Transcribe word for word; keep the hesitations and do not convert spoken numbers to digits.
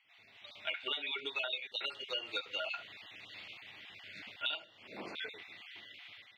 अठरा निवडणुका आल्या की त्यालाच मतदान करता.